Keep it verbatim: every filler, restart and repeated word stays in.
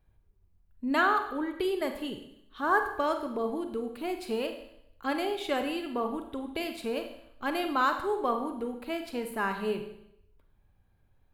ના ઊલટી નથી, હાથ પગ બહુ દુખે છે અને શરીર બહુ તૂટે છે અને માથું બહુ દુખે છે સાહેબ.